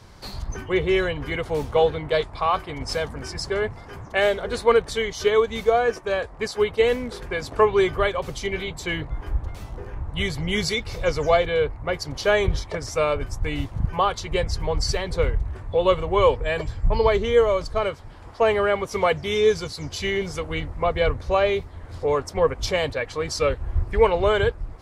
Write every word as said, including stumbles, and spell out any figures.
We're here in beautiful Golden Gate Park in San Francisco, and I just wanted to share with you guys that this weekend there's probably a great opportunity to use music as a way to make some change, because uh, it's the March Against Monsanto all over the world. And on the way here I was kind of playing around with some ideas of some tunes that we might be able to play, or it's more of a chant actually, so if you want to learn it,